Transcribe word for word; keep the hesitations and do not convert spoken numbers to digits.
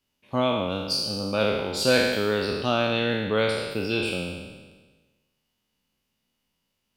prominence in the medical sector as a pioneering breast physician.